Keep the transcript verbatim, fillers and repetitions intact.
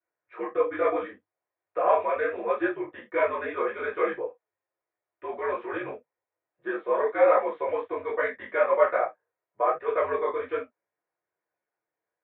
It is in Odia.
ଛୋଟ ପିଲା ବୋଲି ତା ମାନେ ନୁହଁ ଯେ ତୁ ଟିକା ନ ନେଇ ରହିଗଲେ ଚଳିବ। ତୁ କ'ଣ ଶୁଣିନୁ ଯେ ସରକାର ଆମ ସମସ୍ତଙ୍କ ପାଇଁ ଟିକା ନବାଟା ବାଧ୍ୟତାମୂଳକ କରିଛନ୍ତି?